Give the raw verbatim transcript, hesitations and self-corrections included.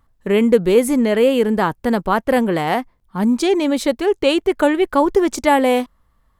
ரெண்டு பேசின் நிறைய இருந்த அத்தன பாத்திரங்கள, அஞ்சே நிமிஷத்தில் தேய்த்து கழுவி கவுத்து வச்சுட்டாளே...